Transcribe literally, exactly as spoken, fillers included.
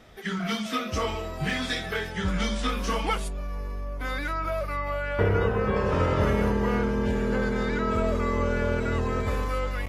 You lose control, music make you lose control. Do you love the way I do it?